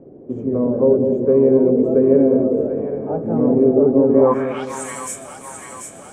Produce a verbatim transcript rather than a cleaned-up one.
You know, oh, just stay in it and we stay in it. You know, we're gonna be okay.